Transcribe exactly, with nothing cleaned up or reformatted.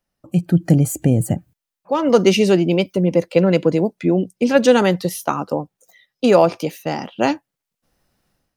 e tutte le spese. Quando ho deciso di dimettermi perché non ne potevo più, il ragionamento è stato: io ho il T F R,